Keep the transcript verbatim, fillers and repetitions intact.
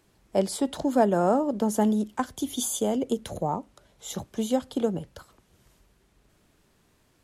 Elle se trouve alors dans un lit artificiel étroit sur plusieurs kilomètres.